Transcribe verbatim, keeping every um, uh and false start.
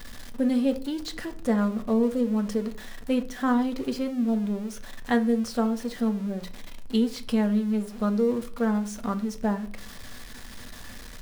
When they had each cut down all they wanted, they tied it in bundles, and then started homeward, each carrying his bundle of grass on his back.